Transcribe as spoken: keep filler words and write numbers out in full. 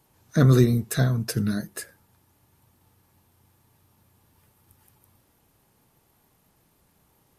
I'm leaving town tonight.